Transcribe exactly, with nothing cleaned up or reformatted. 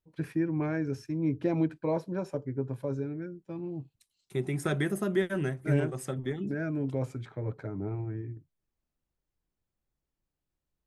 eu prefiro mais, assim, e quem é muito próximo já sabe o que que eu tô fazendo mesmo, então não, Quem tem que saber, tá sabendo, né? Quem não é, tá sabendo, né, não gosto de colocar, não, e